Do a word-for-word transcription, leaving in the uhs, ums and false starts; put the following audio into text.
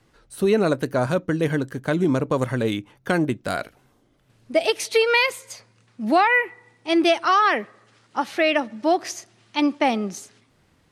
சுயநலத்துக்காக பிள்ளைகளுக்கு கல்வி மறுப்பவர்களை கண்டித்தார். The extremists were and they are afraid of books and pens.